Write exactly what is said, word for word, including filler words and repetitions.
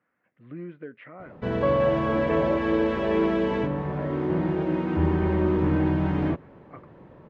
lose their child.